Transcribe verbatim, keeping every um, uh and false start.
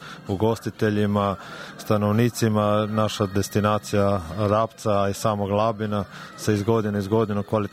ugostiteljima, stanovnicima. Naša destinacija Rabca i samog Labina se iz godine iz godinu kvalitetno